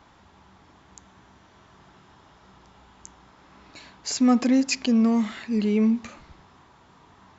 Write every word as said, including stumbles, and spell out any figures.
смотреть кино лимб